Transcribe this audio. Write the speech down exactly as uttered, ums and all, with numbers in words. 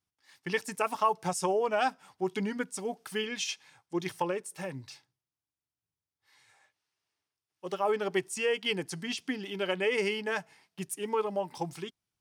Vielleicht sind es einfach auch Personen, wo du nicht mehr zurück willst, die dich verletzt haben. Oder auch in einer Beziehung, zum Beispiel in einer Ehe, gibt es immer wieder mal einen Konflikt.